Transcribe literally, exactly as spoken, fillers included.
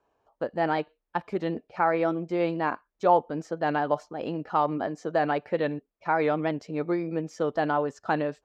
but then I, I couldn't carry on doing that job. And so then I lost my income. And so then I couldn't carry on renting a room. And so then I was kind of